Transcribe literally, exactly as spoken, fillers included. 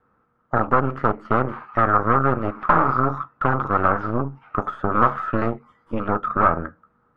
En bonne chrétienne, elle revenait toujours tendre la joue pour se morfler une autre vanne.